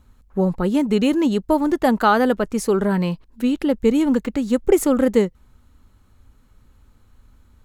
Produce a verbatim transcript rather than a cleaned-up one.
உன் பையன் திடீர்னு இப்ப வந்து தன் காதல பத்தி சொல்றானே, வீட்ல பெரியவங்ககிட்ட எப்படி சொல்றது?